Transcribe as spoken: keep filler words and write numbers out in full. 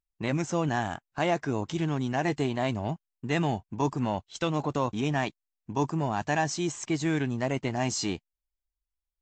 眠そうな、早く起きるのに慣れていないの？でも、僕も人のこと言えない。僕も新しいスケジュールに慣れてないし。